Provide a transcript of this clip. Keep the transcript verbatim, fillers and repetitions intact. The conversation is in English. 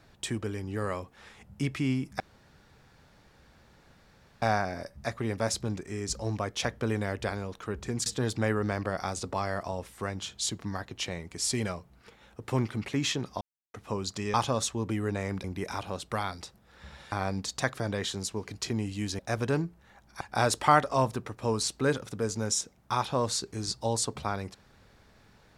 two billion euro. E P uh, Equity Investment is owned by Czech billionaire Daniel Kretinsky, listeners may remember as the buyer of French supermarket chain Casino. Upon completion of the proposed deal, Atos will be renamed the Atos brand, and Tech Foundations will continue using Eviden. As part of the proposed split of the business, Atos is also planning to